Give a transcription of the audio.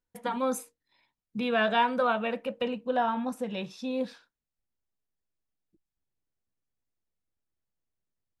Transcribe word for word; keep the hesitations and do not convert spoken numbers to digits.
Estamos divagando a ver qué película vamos a elegir.